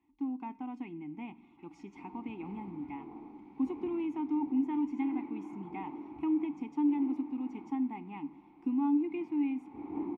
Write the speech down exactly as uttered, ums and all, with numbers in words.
속도가 떨어져 있는데 역시 작업의 영향입니다. 고속도로에서도 공사로 지장을 받고 있습니다. 평택 제천 간 고속도로 제천 방향 금왕 휴게소에서